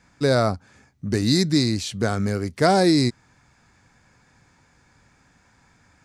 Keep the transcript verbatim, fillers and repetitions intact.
עליה ביידיש, באמריקאי.